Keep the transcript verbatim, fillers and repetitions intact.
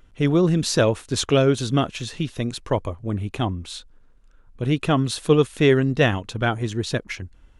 He will himself disclose as much as he thinks proper when he comes, but he comes full of fear and doubt about his reception.